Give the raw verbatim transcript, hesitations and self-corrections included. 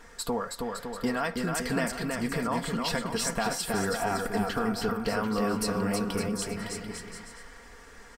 Store, store, store. In iTunes in Connect, Connect, you can also you can check also the stats for your app in terms of downloads and rankings.